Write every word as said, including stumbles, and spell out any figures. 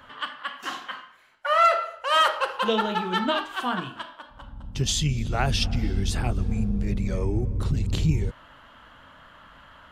Lola, you are not funny. To see last year's Halloween video, click here.